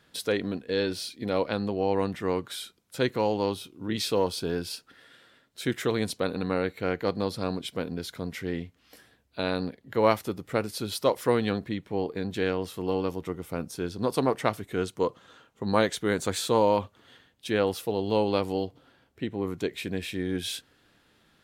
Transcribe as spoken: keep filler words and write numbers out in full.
statement is, you know, end the war on drugs, take all those resources, two trillion spent in America, God knows how much spent in this country, and go after the predators. Stop throwing young people in jails for low-level drug offences. I'm not talking about traffickers, but from my experience, I saw jails full of low-level people with addiction issues.